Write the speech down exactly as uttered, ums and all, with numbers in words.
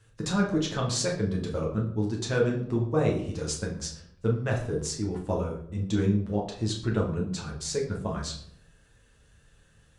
The type which comes second in development will determine the way he does things, the methods he will follow in doing what his predominant type signifies.